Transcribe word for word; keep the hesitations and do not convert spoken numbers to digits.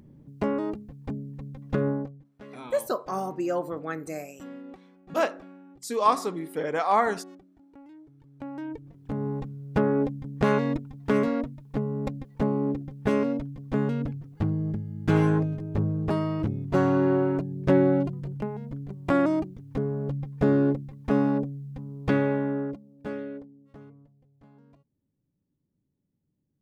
This'll all be over one day. But to also be fair, there are